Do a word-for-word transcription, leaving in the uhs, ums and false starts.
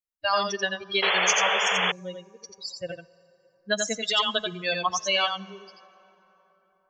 Daha önceden bir geri dönüş almasının olmayı çok isterim. Nasıl yapacağımı da bilmiyorum. Aslında yardımcı olur.